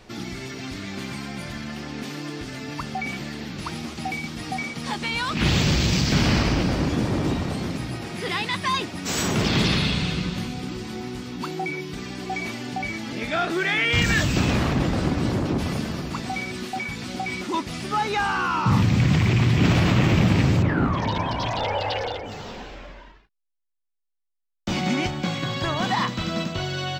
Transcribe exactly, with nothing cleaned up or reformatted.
風よ食らいなさい。メガフレイムフォックスファイヤー。どうだ。